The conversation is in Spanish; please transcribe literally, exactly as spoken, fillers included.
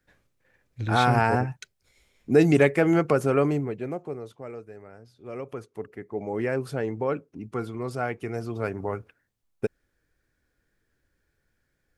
Illusion Bolt. Ah, no, y mira que a mí me pasó lo mismo. Yo no conozco a los demás, solo pues porque como vi a Usain Bolt y pues uno sabe quién es Usain Bolt.